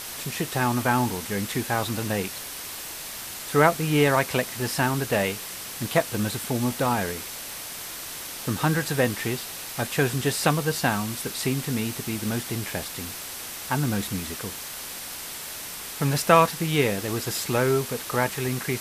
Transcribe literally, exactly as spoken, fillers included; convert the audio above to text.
Cheshire town of Oundle during two thousand eight. Throughout the year I collected a sound a day and kept them as a form of diary. From hundreds of entries, I've chosen just some of the sounds that seem to me to be the most interesting and the most musical. From the start of the year there was a slow but gradual increase